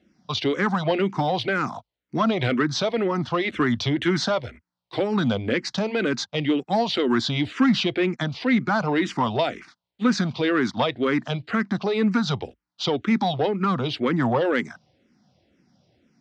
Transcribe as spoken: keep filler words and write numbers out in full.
To everyone who calls now. one eight hundred, seven one three, three two two seven. Call in the next ten minutes and you'll also receive free shipping and free batteries for life. Listen Clear is lightweight and practically invisible, so people won't notice when you're wearing it.